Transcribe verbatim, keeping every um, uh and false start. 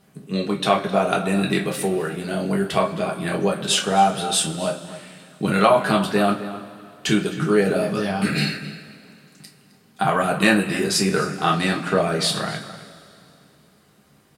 when we talked about identity before, you know, we were talking about, you know, what describes us and what, when it all comes down to the grit of it, yeah. our identity is either I'm in Christ, right,